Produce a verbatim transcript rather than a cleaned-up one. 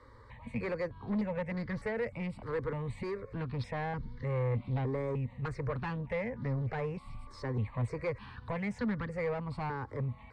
Así que lo que, único que tiene que hacer es reproducir lo que ya eh, la ley más importante de un país ya dijo. Así que con eso me parece que vamos a... Eh,